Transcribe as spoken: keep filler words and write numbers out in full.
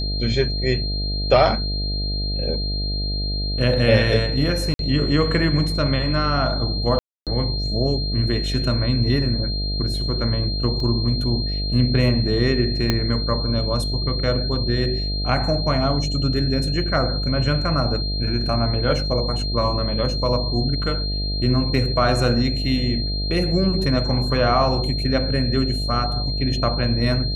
do jeito que tá. É, é, é, é, e assim, eu, eu creio muito também na. Eu gosto, vou, vou investir também nele, né? Por isso que eu também procuro muito empreender e ter meu próprio negócio, porque eu quero poder acompanhar o estudo dele dentro de casa, porque não adianta nada ele estar na melhor escola particular ou na melhor escola pública e não ter pais ali que perguntem, né, como foi a aula, o que, que ele aprendeu de fato, o que, que ele está aprendendo.